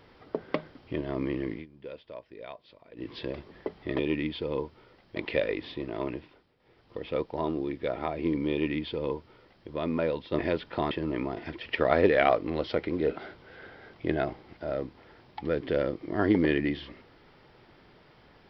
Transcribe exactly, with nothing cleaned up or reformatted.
You know, I mean, you can dust off the outside. It's a humidity, so in case, you know, and if, of course, Oklahoma, we've got high humidity, so if I mailed something that has caution, they might have to try it out unless I can get, you know, uh, but uh, our humidity's